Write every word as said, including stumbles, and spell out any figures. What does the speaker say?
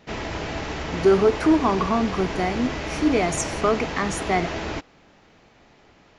De retour en Grande-Bretagne, Phileas Fogg installe